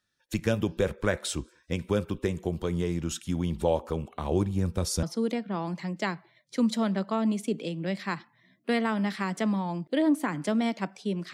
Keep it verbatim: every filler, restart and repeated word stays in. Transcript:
ficando perplexo enquanto tem companheiros que o invocam a orientação สู้เรียกร้องทั้งจากชุมชนแล้วก็นิสิตเองด้วยค่ะโดยเรานะคะจะมองเรื่องศาลเจ้าแม่ทับทิมค่ะ